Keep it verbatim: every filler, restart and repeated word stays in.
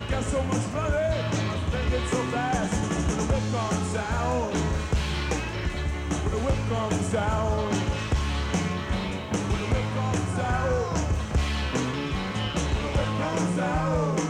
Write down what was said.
Got so much money, I'm spending so fast. When the whip comes down, when the whip comes down, when the whip comes down, when the whip comes down.